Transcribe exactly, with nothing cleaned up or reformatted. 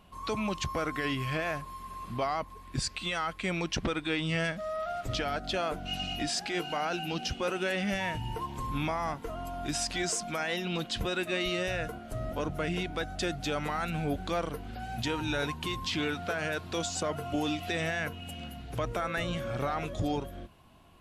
तो मुझ पर गई है। बाप, इसकी आंखें मुझ पर गई हैं। चाचा, इसके बाल मुझ पर गए हैं। माँ, इसकी स्माइल मुझ पर गई है। और वही बच्चा जवान होकर जब लड़की छेड़ता है तो सब बोलते हैं पता नहीं हरामखोर